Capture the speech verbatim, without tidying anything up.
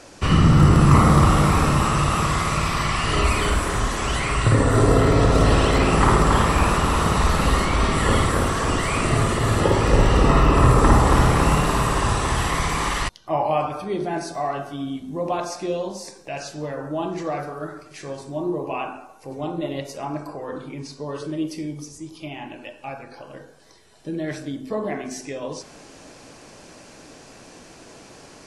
Three events are the robot skills. That's where one driver controls one robot for one minute on the court. He can score as many tubes as he can of either color. Then there's the programming skills.